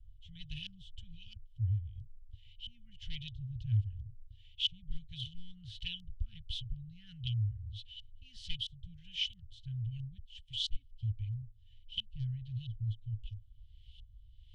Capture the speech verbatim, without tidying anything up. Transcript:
She made the house too hot for him. He retreated to the tavern. She broke his long-stemmed pipes upon the andirons. He substituted a short-stemmed one, which, for safekeeping, he carried in his waistcoat pocket.